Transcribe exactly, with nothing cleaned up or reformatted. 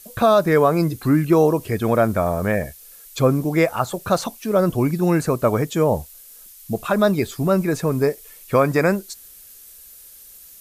아소카 대왕이 이제 불교로 개종을 한 다음에 전국에 아소카 석주라는 돌기둥을 세웠다고 했죠. 뭐 팔만 개, 수만 개를 세웠는데 현재는